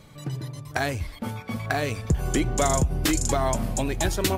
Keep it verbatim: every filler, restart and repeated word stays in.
Hey, hey, big ball, big ball. Only answer my